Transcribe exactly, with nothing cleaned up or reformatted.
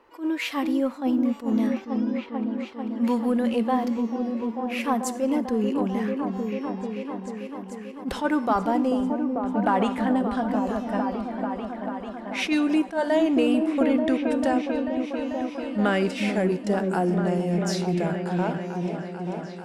কোনো শাড়িও হয়নি বোনা, বুবুনো এবার সাজবে না দই ওলা। ধরো বাবা নেই, বাড়িখানা ফাঁকা ফাঁকা, শিউলি তলায় নেই ভরে টুকটাক, মায়ের শাড়িটা আলনায় আছে রাখা।